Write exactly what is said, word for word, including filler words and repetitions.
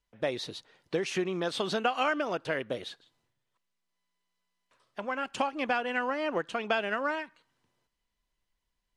bases. They're shooting missiles into our military bases. And we're not talking about in Iran. We're talking about in Iraq.